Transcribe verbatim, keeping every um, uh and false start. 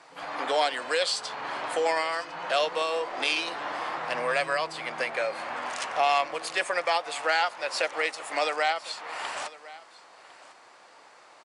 You can go on your wrist, forearm, elbow, knee, and whatever else you can think of. Um, what's different about this wrap that separates it from other wraps?